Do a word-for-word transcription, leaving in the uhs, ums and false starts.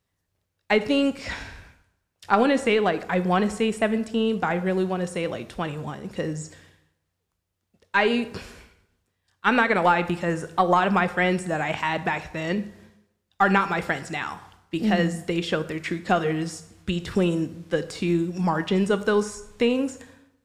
I think I want to say like, I want to say seventeen, but I really want to say like twenty-one, because I, I'm not going to lie, because a lot of my friends that I had back then are not my friends now, because mm-hmm. they showed their true colors between the two margins of those things.